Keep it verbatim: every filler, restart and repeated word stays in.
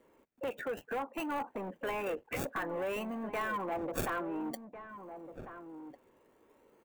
It was dropping off in flakes and raining down on the sand.